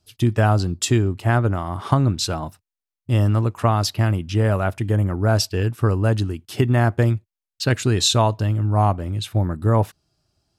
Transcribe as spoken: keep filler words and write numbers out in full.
two thousand two, Kavanaugh hung himself in the La Crosse County Jail after getting arrested for allegedly kidnapping, sexually assaulting, and robbing his former girlfriend.